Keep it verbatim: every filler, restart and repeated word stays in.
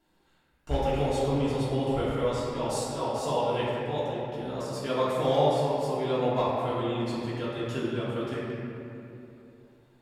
Patrik Hansson kom in som sportchef och jag, jag, jag sa direkt till Patrik, alltså ska jag vara kvar så, så vill jag vara back, för jag vill liksom tycka att det är kul, för jag tycker